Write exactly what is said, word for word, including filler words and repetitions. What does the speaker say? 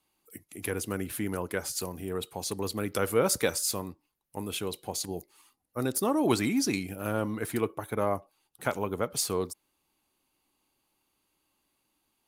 get as many female guests on here as possible, as many diverse guests on on the show as possible. And it's not always easy. Um, if you look back at our catalogue of episodes,